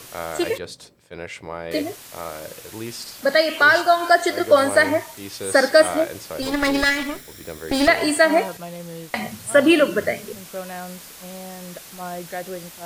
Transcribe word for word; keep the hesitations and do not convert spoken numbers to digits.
Uh, I just finished my uh, at least. बताइए पाल गांव का चित्र कौन सा है? सर्कस है, तीन महिलाएं हैं, पीला ईसा है, सभी लोग बताएंगे.